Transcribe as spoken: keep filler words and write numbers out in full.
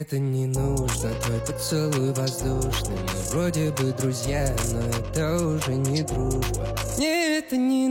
Это не нужно, твой поцелуй воздушный. Мы вроде бы друзья, но это уже не дружба. Мне это не